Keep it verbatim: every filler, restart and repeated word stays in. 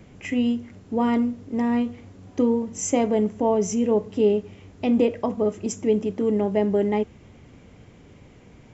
three one nine two seven four zero K and date of birth is twenty two November nineteen